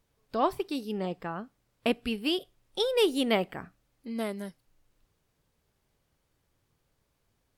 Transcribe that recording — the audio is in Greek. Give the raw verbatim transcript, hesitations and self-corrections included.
Τόθηκε γυναίκα επειδή είναι γυναίκα. Ναι, ναι.